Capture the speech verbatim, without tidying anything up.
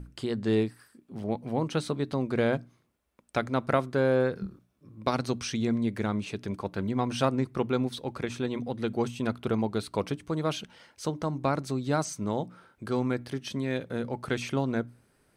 kiedy włączę sobie tą grę, tak naprawdę bardzo przyjemnie gra mi się tym kotem. Nie mam żadnych problemów z określeniem odległości, na które mogę skoczyć, ponieważ są tam bardzo jasno, geometrycznie określone